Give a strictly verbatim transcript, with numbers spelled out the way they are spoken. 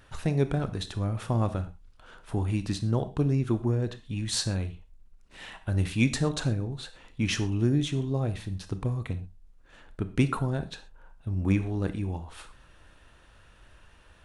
nothing about this to our father, for he does not believe a word you say. And if you tell tales, you shall lose your life into the bargain. But be quiet, and we will let you off."